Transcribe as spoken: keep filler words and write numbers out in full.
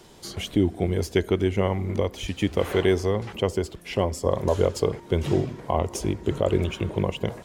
Știu cum este că deja am dat și cita Fereză și asta este șansa la viață pentru alții pe care nici nu cunoaștem.